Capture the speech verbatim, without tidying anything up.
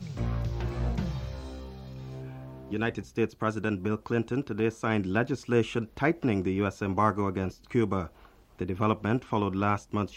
United States President Bill Clinton today signed legislation tightening the U S embargo against Cuba. The development followed last month's